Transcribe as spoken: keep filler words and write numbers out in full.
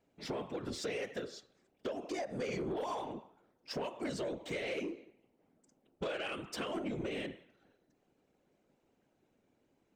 Trump or DeSantis. Don't get me wrong. Trump is okay. But I'm telling you, man,